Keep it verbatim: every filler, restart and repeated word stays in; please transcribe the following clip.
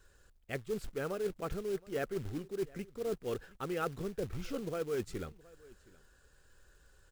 একজন স্প্যামারের পাঠানো একটি অ্যাপে ভুল করে ক্লিক করার পর আমি আধ ঘন্টা ভীষণ ভয়ে ভয়ে ছিলাম।